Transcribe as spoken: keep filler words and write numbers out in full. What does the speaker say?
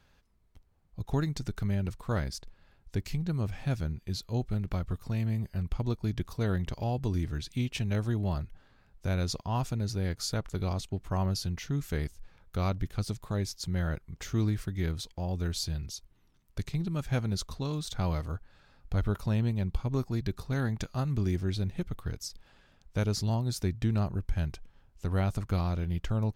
According to the command of Christ, the kingdom of heaven is opened by proclaiming and publicly declaring to all believers, each and every one, that as often as they accept the gospel promise in true faith, God, because of Christ's merit, truly forgives all their sins. The kingdom of heaven is closed, however, by proclaiming and publicly declaring to unbelievers and hypocrites that as long as they do not repent, the wrath of God and eternal